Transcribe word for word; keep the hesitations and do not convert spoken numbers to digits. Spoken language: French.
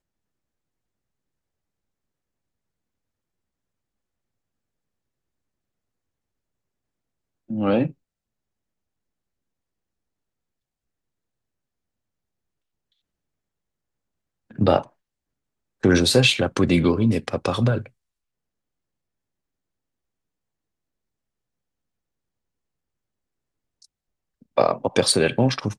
Ouais. Bah, que je sache, la peau des gorilles n'est pas par balle. Bah, moi, personnellement, je trouve